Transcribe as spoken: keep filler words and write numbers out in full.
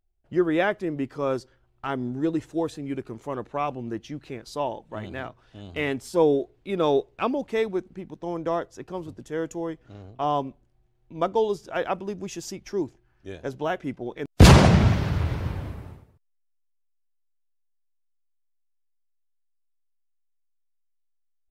You're reacting because I'm really forcing you to confront a problem that you can't solve right mm-hmm. now. Mm-hmm. And so, you know, I'm okay with people throwing darts. It comes with the territory. Mm-hmm. Um, my goal is, I, I believe we should seek truth yeah. as black people. And